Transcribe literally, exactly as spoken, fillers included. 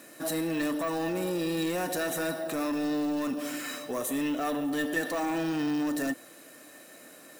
لقوم يتفكرون وفي الأرض قطع متجاورات